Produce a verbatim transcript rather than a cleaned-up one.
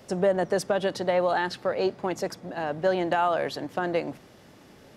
It's been that this budget today will ask for eight point six billion dollars in funding